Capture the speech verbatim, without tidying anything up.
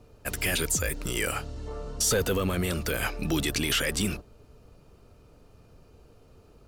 откажется от нее. С этого момента будет лишь один